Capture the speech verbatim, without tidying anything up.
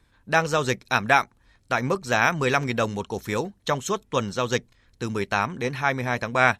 đang giao dịch ảm đạm tại mức giá mười lăm nghìn đồng một cổ phiếu trong suốt tuần giao dịch từ mười tám đến hai mươi hai tháng ba.